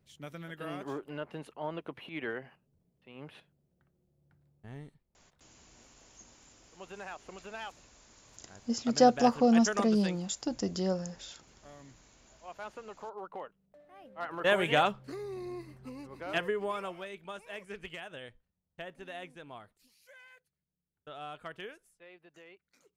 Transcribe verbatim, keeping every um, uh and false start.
There's nothing in the garage? Nothing, nothing's on the computer, seems. Alright. Someone's in the house. Someone's in the house. Если у тебя плохое настроение, что ты делаешь? Oh, I found something to record. Right, there we go. go. Everyone awake must exit together. Head to the exit mark. Uh, cartoons? Save the date.